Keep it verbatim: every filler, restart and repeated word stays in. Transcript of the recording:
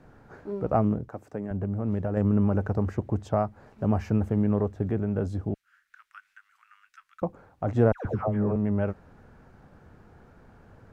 በጣም ከፍተኛ እንደሚሆን ሜዳ ላይ ምንም መለከተም ሽኩቻ ለማሸነፍ የሚኖረው ትግል እንደዚሁ ከባድ እንደሚሆን ነው የምንጠብቀው አልጄሪያ ከካሜሩን የሚመር